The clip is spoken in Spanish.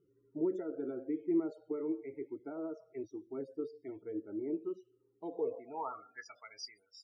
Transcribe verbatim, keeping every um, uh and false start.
Muchas de las víctimas fueron ejecutadas en supuestos enfrentamientos o continúan desaparecidas.